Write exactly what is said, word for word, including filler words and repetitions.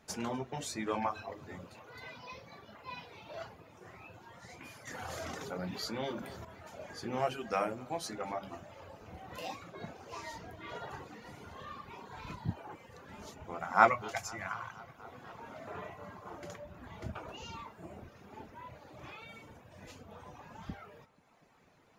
Senão não consigo amarrar o dente. Tá vendo? Se não, se não ajudar, eu não consigo amarrar. Agora abra a boca assim.